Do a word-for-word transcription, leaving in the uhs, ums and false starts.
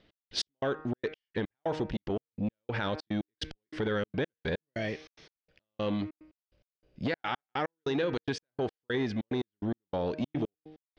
smart, rich, and powerful people know how to exploit for their own benefit. Right. Um, yeah, I, I don't really know, but just that whole phrase, money is the root of all evil,